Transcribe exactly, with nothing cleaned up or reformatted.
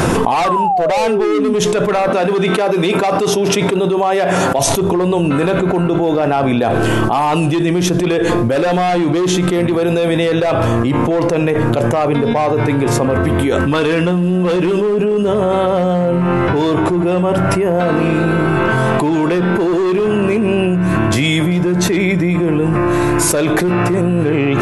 ആരും തൊടാൻ പോലും ഇഷ്ടപ്പെടാത്ത, അനുവദിക്കാതെ നീ കാത്തു സൂക്ഷിക്കുന്നതുമായ വസ്തുക്കളൊന്നും നിനക്ക് കൊണ്ടുപോകാനാവില്ല. ആ അന്ത്യനിമിഷത്തിൽ ബലമായി ഉപേക്ഷിക്കേണ്ടി വരുന്നവനെയെല്ലാം ഇപ്പോൾ തന്നെ കർത്താവിന്റെ പാദത്തെങ്കിൽ സമർപ്പിക്കുക. മരണം വരുമൊരു നാൾ ഓർക്കുക മർത്യാനി, കൂടെ പോരും നിൻ ജീവിത ചെയ്തികളും സൽകൃത്യങ്ങൾ